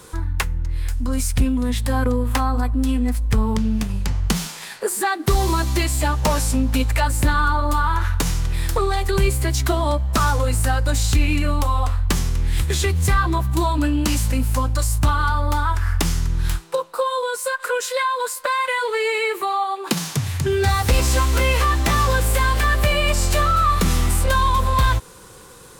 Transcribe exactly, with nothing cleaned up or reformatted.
близьким лиш дарувала дні невтомні. Задуматися осінь підказала, ледь листячко опало й задощило. Життя, мов пломенистий фотоспалах, по колу закружляло з переливом. Навіщо пригадалося, навіщо знов